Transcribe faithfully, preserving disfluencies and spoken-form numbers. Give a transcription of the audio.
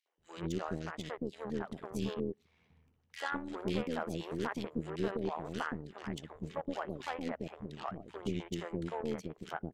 換在發出要求通知。監管機構指發現會對廣泛同埋重複違規嘅平台判處最高嘅懲罰。